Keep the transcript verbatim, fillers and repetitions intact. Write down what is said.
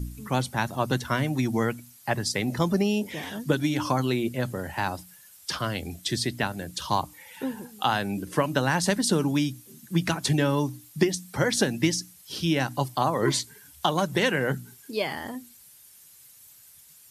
cross paths all the time. We work at the same company, yeah. but we hardly ever have time to sit down and talk. Mm-hmm. And from the last episode, we we got to know this person, this here of ours, a lot better. Yeah.